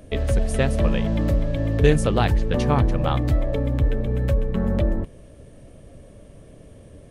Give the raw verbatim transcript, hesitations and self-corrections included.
it successfully. Then select the charge amount.